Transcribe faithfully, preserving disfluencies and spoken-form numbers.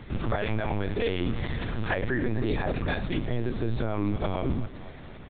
providing them with a high-frequency, high-capacity transit system, um,